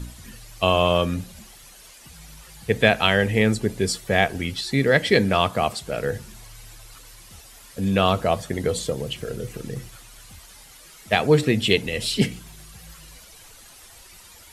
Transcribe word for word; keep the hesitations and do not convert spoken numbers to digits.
Um, hit that Iron Hands with this Fat Leech Seed, or actually a knockoff's better. A knockoff's going to go so much further for me. That was legitness.